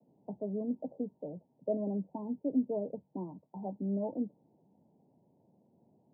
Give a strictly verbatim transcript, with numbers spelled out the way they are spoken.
if a room is acoustic, then when I'm trying to enjoy a snack, I have no intention